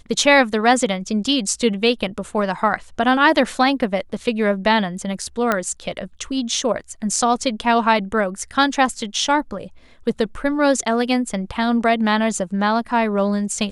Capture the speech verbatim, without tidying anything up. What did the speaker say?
The chair of the resident indeed stood vacant before the hearth, but on either flank of it the figure of Bannon's in explorer's kit of tweed shorts and salted cowhide brogues contrasted sharply with the primrose elegance and town-bred manners of Malachi Roland Saint